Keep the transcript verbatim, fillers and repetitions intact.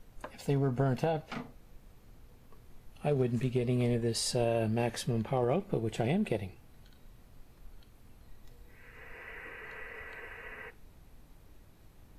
if they were burnt up, I wouldn't be getting any of this uh, maximum power output, which I am getting.